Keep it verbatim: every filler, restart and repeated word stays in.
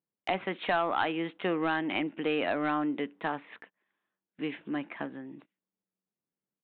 As a child, I used to run and play around the tusk with my cousins.